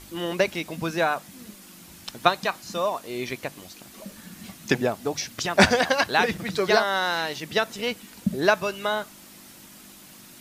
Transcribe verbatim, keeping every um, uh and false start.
mon deck est composé à vingt cartes sorts et j'ai quatre monstres. C'est bien. Donc je suis bien. Là, j'ai bien, bien tiré la bonne main.